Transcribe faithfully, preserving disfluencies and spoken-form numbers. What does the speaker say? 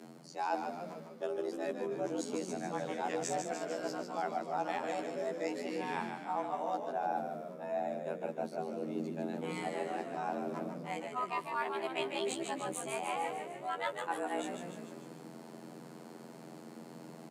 Siap, dalam saya pun bersih sama ada barbar ada besi, otra interpretação jurídica, né? De qualquer forma, independente do que acontecer, é lamentável, né?